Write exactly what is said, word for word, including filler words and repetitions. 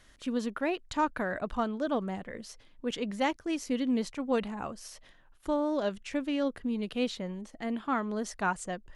She was a great talker upon little matters, which exactly suited Mister Woodhouse, full of trivial communications and harmless gossip.